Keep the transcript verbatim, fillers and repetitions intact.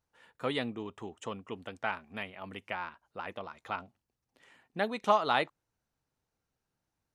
เขายังดูถูกชนกลุ่มต่างๆในอเมริกาหลายต่อหลายครั้งนักวิเคราะห์หลาย